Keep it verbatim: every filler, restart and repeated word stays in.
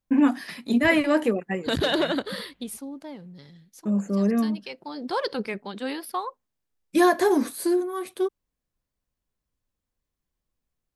まあ、いないわけはないですけどね。いそうだよね。そそううか、じゃそう、あ普通にでも、結婚、誰と結婚女優さん？いや、多分普通の人